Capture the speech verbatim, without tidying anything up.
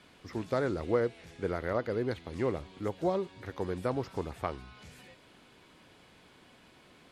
consultar en la web de la Real Academia Española, lo cual recomendamos con afán.